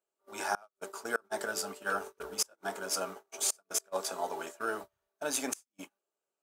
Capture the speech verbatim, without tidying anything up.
we have the clear mechanism here, the reset mechanism, just send the skeleton all the way through. And as you can see,